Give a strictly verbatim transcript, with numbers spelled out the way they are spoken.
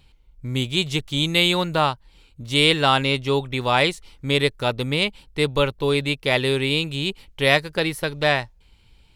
मिगी जकीन नेईं होंदा जे एह् लाने-जोग डिवाइस मेरे कदमें ते बरतोई दी कैलोरियें गी ट्रैक करी सकदा ऐ।